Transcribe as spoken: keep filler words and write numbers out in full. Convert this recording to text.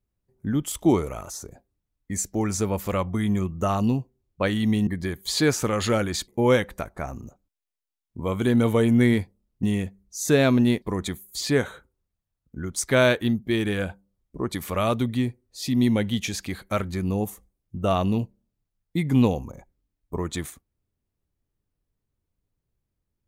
людской расы, использовав рабыню Дану по имени, где все сражались Оэктакан. Во время войны ни Семни против всех, людская империя против Радуги, семи магических орденов, Дану и гномы против